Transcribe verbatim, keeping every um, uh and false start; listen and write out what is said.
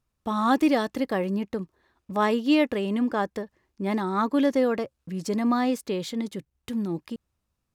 പാതിരാത്രി കഴിഞ്ഞിട്ടും വൈകിയ ട്രെയിനും കാത്ത് ഞാൻ ആകുലതയോടെ വിജനമായ സ്റ്റേഷനു ചുറ്റും നോക്കി.